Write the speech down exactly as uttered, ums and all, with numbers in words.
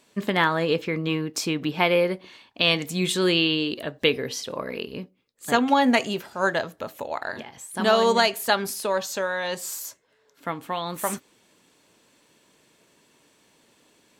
finale if you're new to Beheaded, and it's usually a bigger story. Someone like, that you've heard of before. Yes. Someone, no, like some sorceress. From France. From